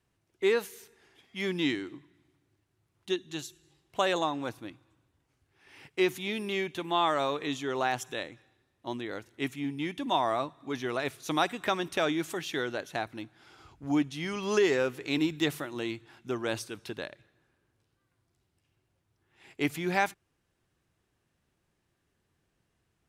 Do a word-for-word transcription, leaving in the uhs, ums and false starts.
If you knew, just play along with me. If you knew tomorrow is your last day on the earth, if you knew tomorrow was your life, somebody could come and tell you for sure that's happening, would you live any differently the rest of today? If you have